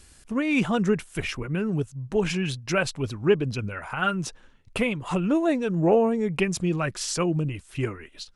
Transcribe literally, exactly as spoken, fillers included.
Three hundred fishwomen, with bushes dressed with ribbons in their hands, came hallooing and roaring against me like so many furies.